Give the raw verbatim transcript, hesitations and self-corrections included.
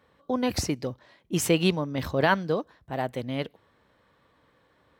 un éxito y seguimos mejorando para tener